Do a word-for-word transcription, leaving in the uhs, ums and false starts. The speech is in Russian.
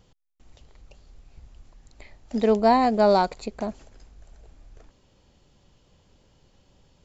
другая галактика